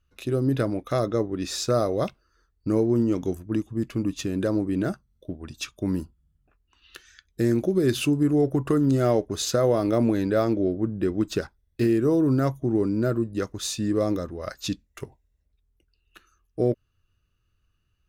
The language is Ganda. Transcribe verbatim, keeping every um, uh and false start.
kilomita mukaaga buli ssaawa n'obunnyogovu buli ku bitundu kyenda mu bina ku buli kikumi. Enkuba esuubirwa okutonnyawo ku ssaawa nga mwenda ng'obudde bukya era olunaku lwonna lujja kusiiba nga lwa kitto.